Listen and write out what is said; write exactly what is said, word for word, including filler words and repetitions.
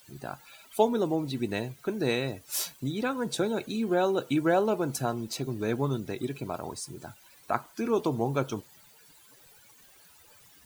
포뮬러 모음집이네. 근데 니랑은 전혀 irrele- irrelevant한 책은 왜 보는데? 이렇게 말하고 있습니다. 딱 들어도 뭔가 좀